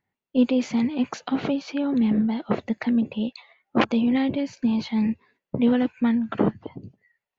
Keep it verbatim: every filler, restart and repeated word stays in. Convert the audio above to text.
It is an "ex officio" member of the Committee of the United Nations Development Group.